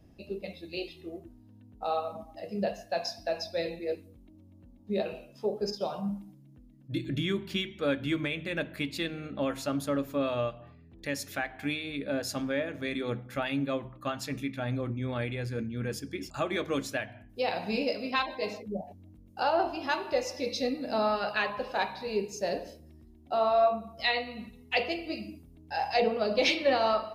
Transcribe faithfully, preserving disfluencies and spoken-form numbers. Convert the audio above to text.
people can relate to. Uh, I think that's that's that's where we are we are focused on. Do, do you keep uh, do you maintain a kitchen or some sort of a test factory uh, somewhere where you're trying out constantly trying out new ideas or new recipes? How do you approach that? Yeah, we we have a test. Yeah. Uh, we have a test kitchen uh, at the factory itself, um, and I think we. I don't know. Again, uh,